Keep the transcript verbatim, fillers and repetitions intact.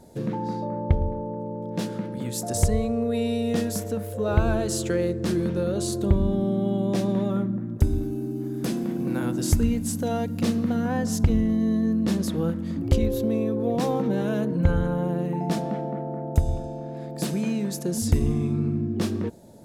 We used to sing, we used to fly straight through the storm. Now the sleet stuck in my skin is what keeps me warm at night. 'Cause we used to sing